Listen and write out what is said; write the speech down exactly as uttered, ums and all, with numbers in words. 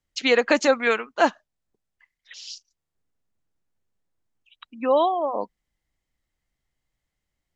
Hiçbir yere kaçamıyorum da. Yok.